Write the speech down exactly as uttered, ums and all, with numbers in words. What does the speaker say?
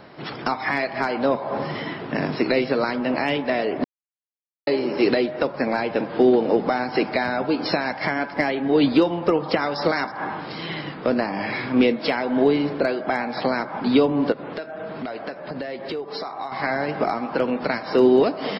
học hai thầy nô sự đây sẽ lành thằng ấy để thì đây tục thằng lại thằng phuồng ô ba sẽ ca vị xa khát ngày mùi dông pro chào slap còn là miền chào mùi từ bàn slap dông tức tức đời tức đây chụp sọ hai và ông trong trà xúa